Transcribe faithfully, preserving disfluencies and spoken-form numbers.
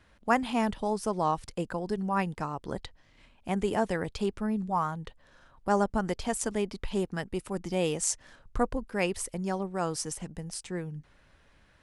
One hand holds aloft a golden wine goblet, and the other a tapering wand, while upon the tessellated pavement before the dais purple grapes and yellow roses have been strewn.